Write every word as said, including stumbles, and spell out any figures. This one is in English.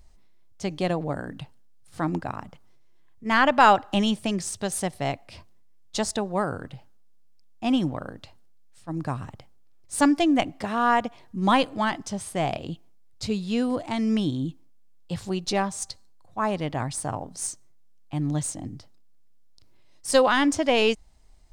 to get a word from God. Not about anything specific, just a word, any word from God. Something that God might want to say to you and me if we just quieted ourselves and listened. So on today's